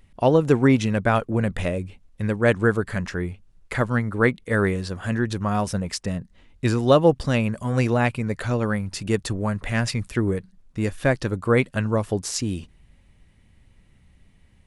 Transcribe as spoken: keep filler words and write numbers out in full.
All of the region about Winnipeg in the Red River Country, covering great areas of hundreds of miles in extent, is a level plain only lacking the coloring to give to one passing through it the effect of a great unruffled sea.